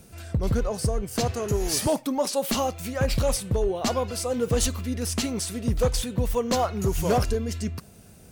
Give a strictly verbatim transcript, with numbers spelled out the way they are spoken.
Man könnte auch sagen vaterlos. Smoke, du machst auf hart wie ein Straßenbauer, aber bist eine weiche Kopie des Kings, wie die Wachsfigur von Martin Luther. Nachdem ich die